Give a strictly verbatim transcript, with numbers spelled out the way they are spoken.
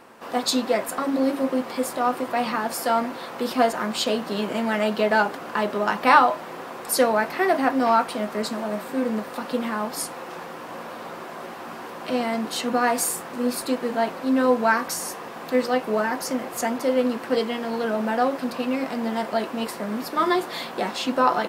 that she gets unbelievably pissed off if I have some because I'm shaking, and when I get up, I black out. So I kind of have no option if there's no other food in the fucking house. And she'll buy these stupid, like, you know, wax. There's like wax and it's scented, and you put it in a little metal container, and then it like makes the room smell nice. Yeah, she bought like